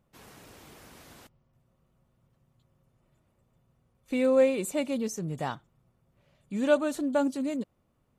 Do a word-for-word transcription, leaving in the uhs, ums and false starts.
브이오에이 세계뉴스입니다. 유럽을 순방 중인